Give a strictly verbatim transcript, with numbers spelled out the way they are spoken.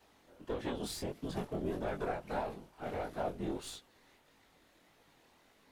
Então Jesus sempre nos recomenda agradá-lo, agradar a Deus.